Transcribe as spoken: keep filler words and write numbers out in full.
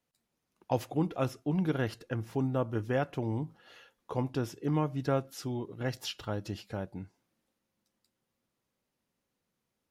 Aufgrund als ungerecht empfundener Bewertungen kommt es immer wieder zu Rechtsstreitigkeiten.